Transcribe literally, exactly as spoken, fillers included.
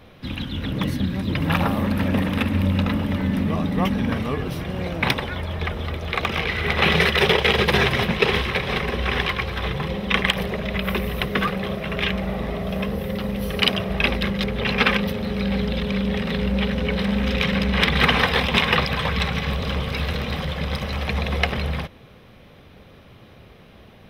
Listen, bloody hell. There's a lot of grunt in there, motors.